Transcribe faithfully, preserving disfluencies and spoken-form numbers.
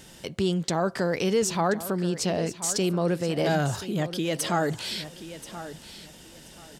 being darker, it is hard for me to stay motivated. Oh, yucky. It's hard. Yucky. It's hard.